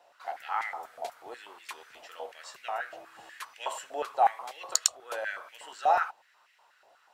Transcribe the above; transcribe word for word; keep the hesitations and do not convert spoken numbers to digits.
camargo, alguma coisa, o isopor tirou a opacidade. Posso botar uma outra, é, posso usar